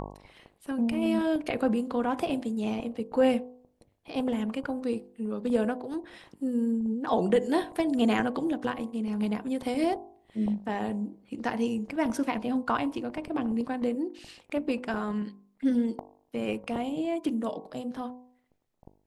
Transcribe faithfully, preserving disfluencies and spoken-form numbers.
Xong cái Ừ. ờ, trải qua biến cố đó thì em về nhà, em về quê. Em làm cái công việc rồi bây giờ nó cũng ừm, nó ổn định á, phải ngày nào nó cũng lặp lại, ngày nào ngày nào cũng như thế hết. Ừ. Và hiện tại thì cái bằng sư phạm thì không có, em chỉ có các cái bằng liên quan đến cái việc um, về cái trình độ của em thôi.